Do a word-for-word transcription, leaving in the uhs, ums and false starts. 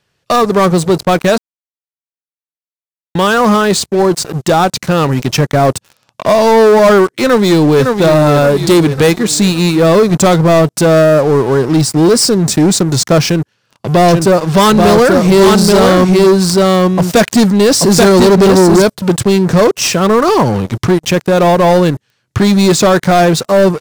of the Broncos Blitz podcast, mile high sports dot com, where you can check out oh, our interview with interview, uh, interview David with Baker, C E O. You can talk about, uh, or, or at least listen to, some discussion about uh, Von about, Miller, uh, his, Von Miller, um, his um, effectiveness. effectiveness. Is there a little bit of a rift between Coach? I don't know. You can pre- check that out all in previous archives of